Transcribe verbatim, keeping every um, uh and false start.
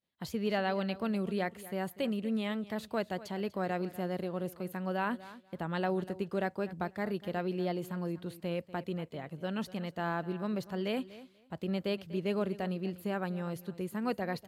Hasi dira dagoeneko neurriak zehazten Iruñean kaskoa eta txalekoa erabiltzea derrigorrezkoa izango da, eta hamalau urtetik gorakoek bakarrik erabili ahal izango dituzte patineteak. Donostian eta Bilbon bestalde, patinetek bidegorritan ibiltzea baino ez dute izango eta